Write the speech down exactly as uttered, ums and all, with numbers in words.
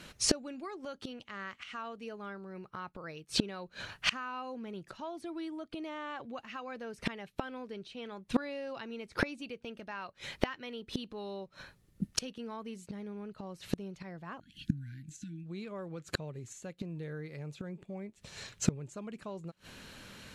So when we're looking at how the alarm room operates, you know, how many calls are we looking at? What, how are those kind of funneled and channeled through? I mean, it's crazy to think about that many people taking all these nine one one calls for the entire valley. Right. So we are what's called a secondary answering point. So when somebody calls